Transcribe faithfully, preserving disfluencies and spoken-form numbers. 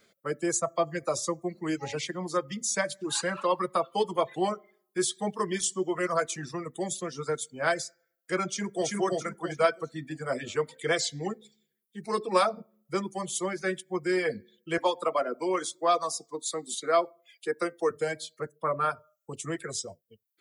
vai ter essa pavimentação concluída. Já chegamos a vinte e sete por cento, a obra está a todo vapor. Esse compromisso do governo Ratinho Júnior com São José dos Pinhais, garantindo conforto e tranquilidade para quem vive na região, que cresce muito. E, por outro lado, dando condições da gente poder levar o trabalhador, escoar a nossa produção industrial, que é tão importante para que o Paraná continue crescendo.